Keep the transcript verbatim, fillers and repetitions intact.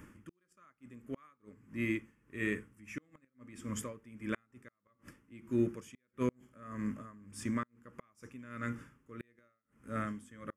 Toda aqui tem quadro de eh, visão maneira uma vez que nós estamos em Dilanticaba e que, por certo, um, um, se manca passa aqui na colega um, senhora